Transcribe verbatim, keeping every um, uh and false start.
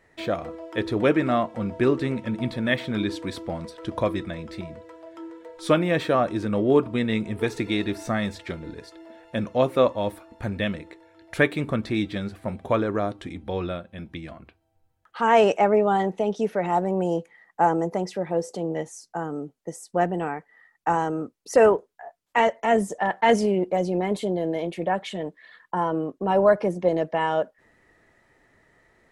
Shah at a webinar on building an internationalist response to COVID nineteen. Sonia Shah is an award-winning investigative science journalist and author of Pandemic, Tracking Contagions from Cholera to Ebola and Beyond. Hi, everyone. Thank you for having me, um, and thanks for hosting this um, this webinar. Um, so, as uh, as you as you mentioned in the introduction, um, my work has been about